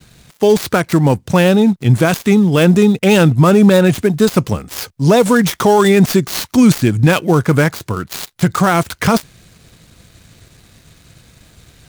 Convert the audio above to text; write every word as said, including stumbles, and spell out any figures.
Full spectrum of planning, investing, lending, and money management disciplines. Leverage Corient's exclusive network of experts to craft custom